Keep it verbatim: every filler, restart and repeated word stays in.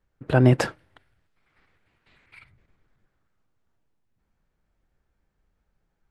planeta.